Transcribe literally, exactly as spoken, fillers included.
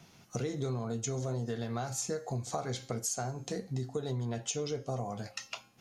Ridono le giovani dell'Emazia con fare sprezzante di quelle minacciose parole.